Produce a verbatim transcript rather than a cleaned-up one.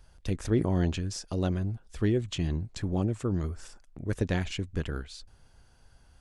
Take three oranges, a lemon, three of gin to one of vermouth, with a dash of bitters.